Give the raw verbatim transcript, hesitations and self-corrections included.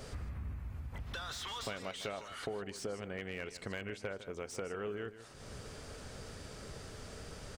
Plant my shot for four eighty-seven, aiming at his commander's hatch, as I said earlier.